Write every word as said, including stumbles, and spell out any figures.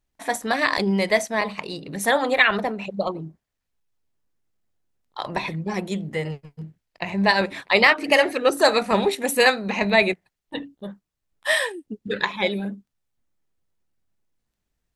فاسمها ان ده اسمها الحقيقي، بس انا منيرة عامة بحبه قوي. آه، بحبها جدا. بحبها قوي، اي نعم في كلام في النص ما بفهموش، بس انا بحبها جدا. بتبقى حلوة.